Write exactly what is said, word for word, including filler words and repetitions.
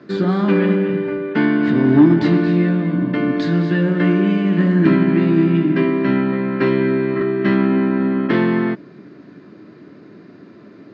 Sorry for wanting you to believe in me.